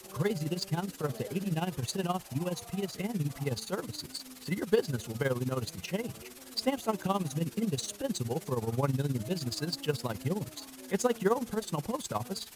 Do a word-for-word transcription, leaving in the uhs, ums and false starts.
Crazy discounts for up to eighty-nine percent off U S P S and U P S services, so your business will barely notice the change. Stamps dot com has been indispensable for over one million businesses just like yours. It's like your own personal post office,